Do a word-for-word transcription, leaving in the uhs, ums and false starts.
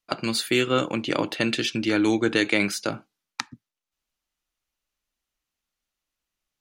Atmosphäre und die authentischen Dialoge der Gangster.